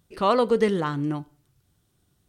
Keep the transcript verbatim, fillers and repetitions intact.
Psicologo dell'anno.